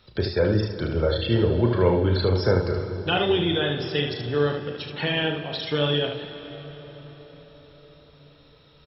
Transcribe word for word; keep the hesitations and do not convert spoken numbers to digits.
Spécialiste de la Chine au Woodrow Wilson Center. Not only the United States and Europe, but Japan, Australia,